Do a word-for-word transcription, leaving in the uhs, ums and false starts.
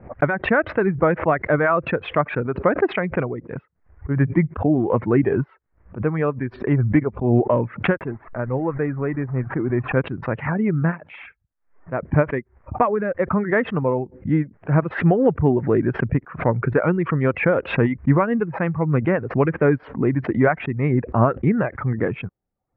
of our church that is both like, of our church structure, that's both a strength and a weakness. We have this big pool of leaders, but then we have this even bigger pool of churches, and all of these leaders need to fit with these churches. It's like, how do you match that perfect? But with a, a congregational model, you have a smaller pool of leaders to pick from because they're only from your church. So you, you run into the same problem again. It's what if those leaders that you actually need aren't in that congregation?